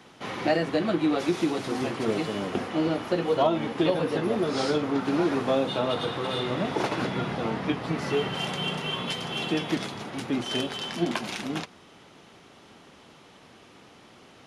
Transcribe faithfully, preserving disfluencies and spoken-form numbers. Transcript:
Marriage కానీ మనకి gift ఇవ్వచ్చు సరిపోతుంది. అవైలబిలిటీ బాగా చాలా తక్కువలోనే క్లిప్పింగ్స్, స్టీల్ క్లిప్పింగ్స్